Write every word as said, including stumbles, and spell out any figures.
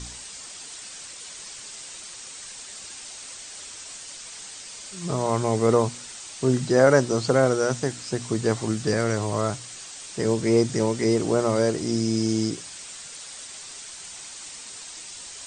No, no, pero full chévere, entonces la verdad se, se escucha full chévere, joda. Tengo que ir, tengo que ir. Bueno, a ver, y